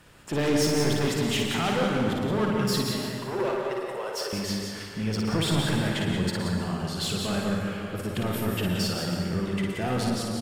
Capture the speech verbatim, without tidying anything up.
Today, Samir is based in Chicago. He was born in Sudan, grew up in the Quad Cities, and he has a personal connection to what's going on as a survivor of the Darfur genocide in the early two thousands.